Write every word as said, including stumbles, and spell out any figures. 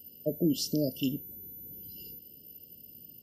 好故事，那个 Philip。